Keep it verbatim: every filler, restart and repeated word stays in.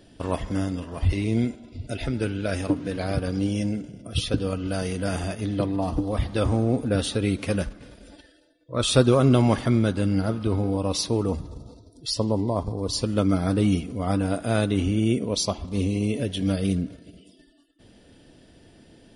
الرحمن الرحيم. الحمد لله رب العالمين، وأشهد أن لا إله إلا الله وحده لا شريك له، وأشهد أن محمدًا عبده ورسوله صلى الله وسلم عليه وعلى آله وصحبه أجمعين.